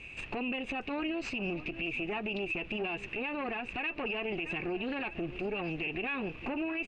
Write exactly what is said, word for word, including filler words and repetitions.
Conversatorios y multiplicidad de iniciativas creadoras para apoyar el desarrollo de la cultura underground, como es